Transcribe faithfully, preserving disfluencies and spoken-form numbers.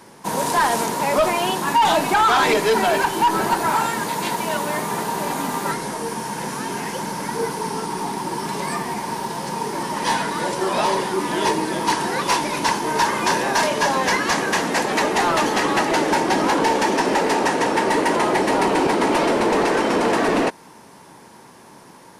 What's that, a repair train? Oh, God! Got you, didn't I?